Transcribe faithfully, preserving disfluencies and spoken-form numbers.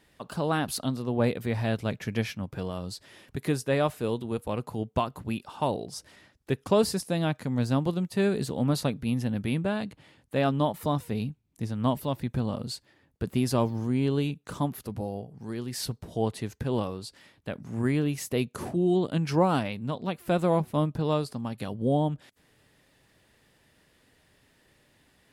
collapse under the weight of your head like traditional pillows, because they are filled with what are called buckwheat hulls. The closest thing I can resemble them to is almost like beans in a beanbag. They are not fluffy. These are not fluffy pillows, but these are really comfortable, really supportive pillows that really stay cool and dry, not like feather or foam pillows that might get warm.